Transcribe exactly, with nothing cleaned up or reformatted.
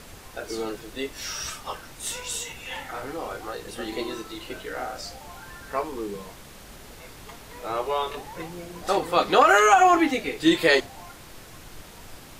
That's one fifty. one hundred C C. I don't know. It might. It's where you can use it to kick your ass. Probably will. Uh, well. Oh fuck! No, no, no! I don't want to be D K. D K.